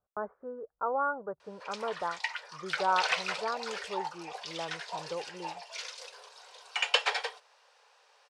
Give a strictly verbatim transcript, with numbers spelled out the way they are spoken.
ꯃꯁꯤ ꯑꯋꯥꯡꯕ ꯆꯤꯡ ꯑꯃꯗ ꯕꯤꯘꯥ ꯍꯨꯝꯗ꯭ꯔꯥꯅꯤꯊꯣꯏꯒꯤ ꯂꯝ ꯁꯟꯗꯣꯛꯂꯤ꯫